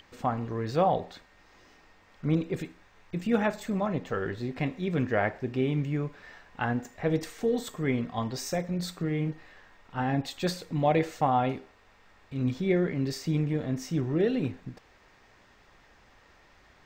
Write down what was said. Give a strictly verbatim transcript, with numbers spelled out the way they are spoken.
final result. I mean, if if you have two monitors, you can even drag the game view and have it full screen on the second screen and just modify in here in the scene view and see really